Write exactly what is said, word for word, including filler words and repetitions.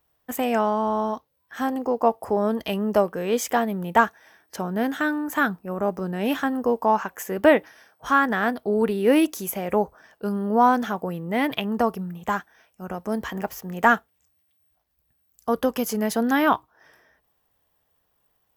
안녕하세요. 한국어 콘 앵덕의 시간입니다. 저는 항상 여러분의 한국어 학습을 환한 오리의 기세로 응원하고 있는 앵덕입니다. 여러분 반갑습니다. 어떻게 지내셨나요?